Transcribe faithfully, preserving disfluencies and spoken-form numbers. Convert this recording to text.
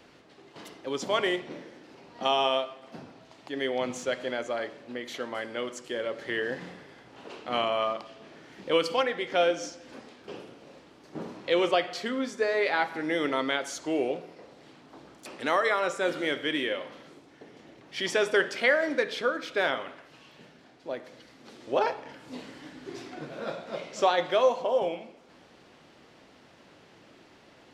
It was funny. Uh, give me one second as I make sure my notes get up here. Uh, it was funny because it was like Tuesday afternoon, I'm at school, and Ariana sends me a video. She says they're tearing the church down. Like, what? So I go home,